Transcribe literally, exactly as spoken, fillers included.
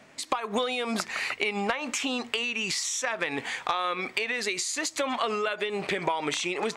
by Williams in nineteen eighty-seven. Um, it is a System eleven pinball machine. It was